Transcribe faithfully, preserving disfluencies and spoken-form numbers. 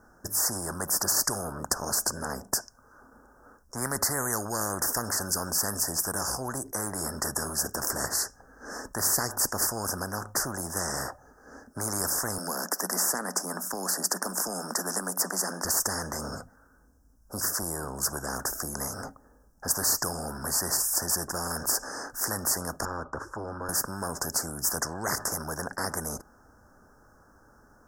at sea amidst a storm-tossed night. The immaterial world functions on senses that are wholly alien to those of the flesh. The sights before them are not truly there, merely a framework that his sanity enforces to conform to the limits of his understanding. He feels without feeling, as the storm resists his advance, flensing apart the foremost multitudes that rack him with an agony